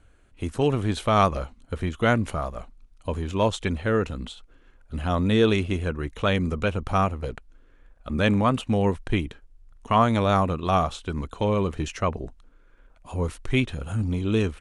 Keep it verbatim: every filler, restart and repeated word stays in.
He thought of his father, of his grandfather, of his lost inheritance, and how nearly he had reclaimed the better part of it, and then once more of Pete, crying aloud at last in the coil of his trouble, "Oh, if Pete had only lived!"